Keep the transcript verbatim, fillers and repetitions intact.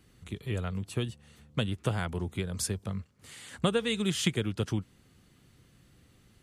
jelen, úgyhogy megy itt a háború, kérem szépen. Na de végül is sikerült a csúcs